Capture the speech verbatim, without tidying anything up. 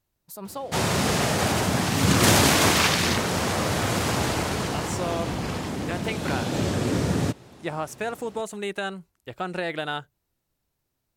som så. Alltså, jag har tänkt på det här. Jag har spelat fotboll som liten, jag kan reglerna.